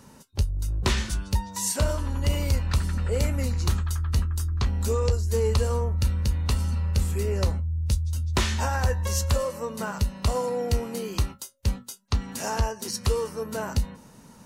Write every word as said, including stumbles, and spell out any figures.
Some need images, cause they don't feel. I discover my own need. I discover my